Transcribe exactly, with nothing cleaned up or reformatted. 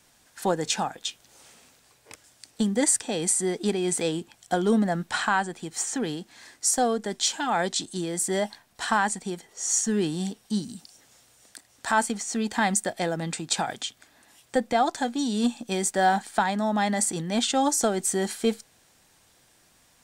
for the charge. In this case, it is a aluminum positive three, so the charge is positive three E. Positive three times the elementary charge. The delta V is the final minus initial, so it's